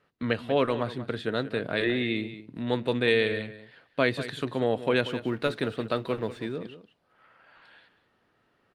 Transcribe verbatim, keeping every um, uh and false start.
mejor o más impresionante. Hay un montón de países que son como joyas ocultas que no son tan conocidos.